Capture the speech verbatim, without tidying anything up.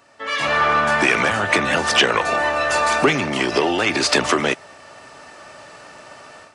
The American Health Journal, bringing you the latest information.